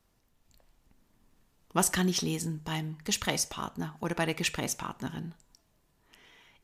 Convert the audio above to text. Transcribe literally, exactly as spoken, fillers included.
Was kann ich lesen beim Gesprächspartner oder bei der Gesprächspartnerin?